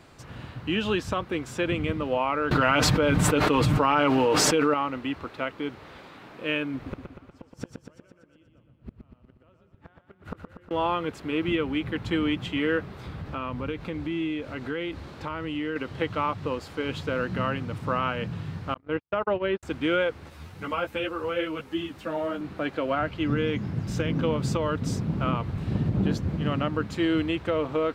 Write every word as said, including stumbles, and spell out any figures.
Usually something sitting in the water, grass beds, that those fry will sit around and be protected. And long, it's maybe a week or two each year, um, but it can be a great time of year to pick off those fish that are guarding the fry. Um, there's several ways to do it. You know, my favorite way would be throwing like a wacky rig, Senko of sorts, um, just you know number two Nico hook